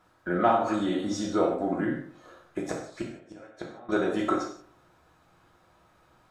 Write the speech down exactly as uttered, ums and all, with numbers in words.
Le marbrier Isidore Boulu est inspiré directement de la vie quotidienne.